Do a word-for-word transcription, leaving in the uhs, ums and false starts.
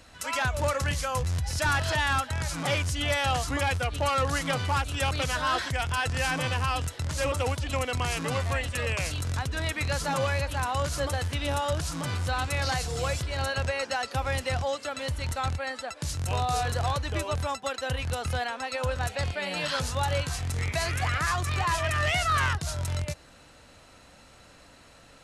We got Puerto Rico, Chi-Town, A T L. We got the Puerto Rican posse up in the house. We got Adriana in the house. Say what's up, what you doing in Miami? What brings you here? I'm doing it because I work as a host, as a T V host. So I'm here like working a little bit, uh, covering the Ultra Music Conference for the, all the people from Puerto Rico. So I'm here with my best friend here, everybody. Felix House, Lima!